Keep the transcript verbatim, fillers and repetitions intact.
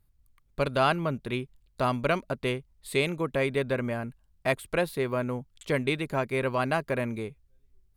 ਪ੍ਰਧਾਨ ਮੰਤਰੀ ਤਾਂਬਰਮ ਅਤੇ ਸੇਨਗੋੱਟਈ ਦੇ ਦਰਮਿਆਨ ਐਕਸਪ੍ਰੈਸ ਸੇਵਾ ਨੂੰ ਝੰਡੀ ਦਿਖਾ ਕੇ ਰਵਾਨਾ ਕਰਨਗੇ।